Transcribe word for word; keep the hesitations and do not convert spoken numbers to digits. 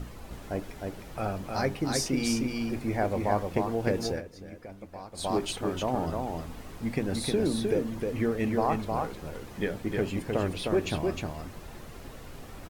Like, like um, um, I can I see, see if you have if a Vox-capable headset, and you've got the Vox switch turned on, on, you can assume, you can assume that, that you're in Vox mode. mode. Yeah, because yeah, you've because turned the switch on. on.